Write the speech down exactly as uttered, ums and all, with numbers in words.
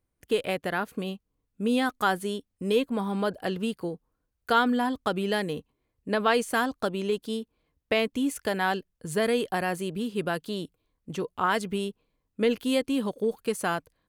کے اعتراف میں میاں قاضی نیک محمد علوی کو کاملال قبیلہ نے نوائیسال قبیلے کی پینتیس کنال زرعی اراضی بھی ہبہ کی جو آج بھی ملکیتی حقوق کے ساتھ